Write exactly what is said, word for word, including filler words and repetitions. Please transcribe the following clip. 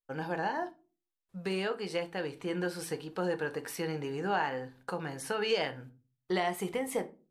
¿No es verdad? Veo que ya está vistiendo sus equipos de protección individual. Comenzó bien. La asistencia